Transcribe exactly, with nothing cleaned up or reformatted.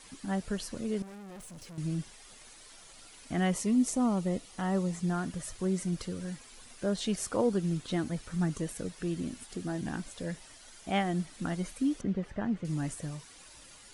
I persuaded her to listen to me, and I soon saw that I was not displeasing to her, though she scolded me gently for my disobedience to my master, and my deceit in disguising myself.